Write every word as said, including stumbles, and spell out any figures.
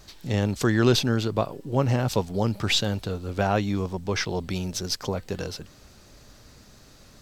And for your listeners, about one half of one percent of the value of a bushel of beans is collected as a